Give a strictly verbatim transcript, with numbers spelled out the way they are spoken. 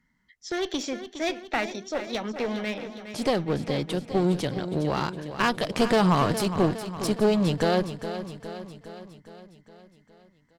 所以其实这代志做严重呢。这个问题就不一定了有啊，啊，结果吼，这几这几年个。